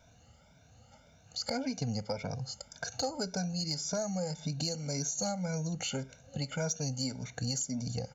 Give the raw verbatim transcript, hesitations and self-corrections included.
Скажите мне, пожалуйста, кто в этом мире самая офигенная и самая лучшая прекрасная девушка, если не я?